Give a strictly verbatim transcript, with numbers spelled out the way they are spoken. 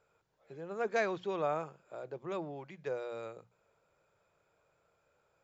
there's another guy also lah uh the fellow who did the